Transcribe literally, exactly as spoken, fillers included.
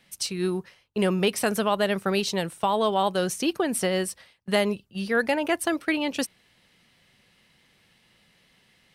to, you know, make sense of all that information and follow all those sequences, then you're going to get some pretty interesting